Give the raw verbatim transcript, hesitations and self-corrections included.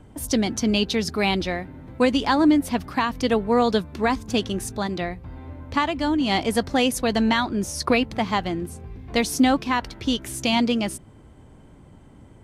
testament to nature's grandeur, where the elements have crafted a world of breathtaking splendor. Patagonia is a place where the mountains scrape the heavens, their snow-capped peaks standing as